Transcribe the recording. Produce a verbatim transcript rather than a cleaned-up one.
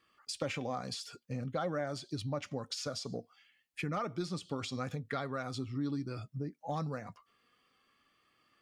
specialized, and Guy-Raz is much more accessible. If you're not a business person, I think Guy-Raz is really the, the on-ramp.